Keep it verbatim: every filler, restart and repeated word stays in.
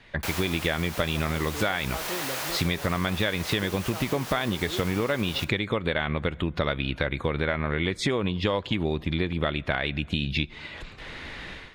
anche quelli che hanno il panino nello zaino. Si mettono a mangiare insieme con tutti i compagni che sono i loro amici, che ricorderanno per tutta la vita. Ricorderanno le lezioni, i giochi, i voti, le rivalità e i litigi.